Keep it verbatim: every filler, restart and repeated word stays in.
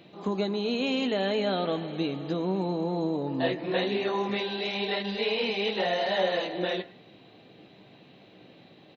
جميلة يا رب الدوم. أجمل يوم الليلة الليلة أجمل